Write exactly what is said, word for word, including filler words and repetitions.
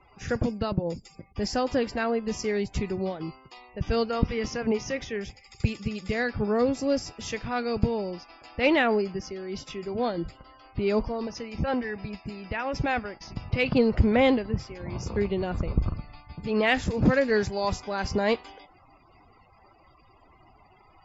triple-double. The Celtics now lead the series two to one. The Philadelphia seventy-sixers beat the Derrick Rose-less Chicago Bulls. They now lead the series two to one. The Oklahoma City Thunder beat the Dallas Mavericks, taking command of the series three to nothing. The Nashville Predators lost last night